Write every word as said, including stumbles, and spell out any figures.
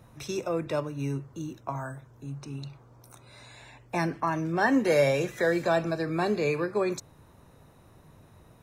P O W E R E D. And on Monday, Fairy Godmother Monday, we're going to